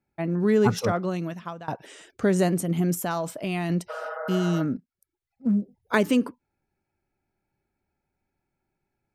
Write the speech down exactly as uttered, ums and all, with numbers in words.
and really Absolutely. struggling with how that presents in himself. And um, I think